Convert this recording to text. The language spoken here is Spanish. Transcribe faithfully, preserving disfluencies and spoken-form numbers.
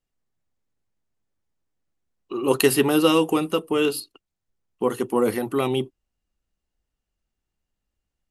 Lo que sí me has dado cuenta, pues, porque por ejemplo a mí,